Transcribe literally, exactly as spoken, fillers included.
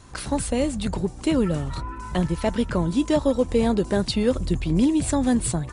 Française du groupe Théolore, un des fabricants leaders européens de peinture depuis mille huit cent vingt-cinq.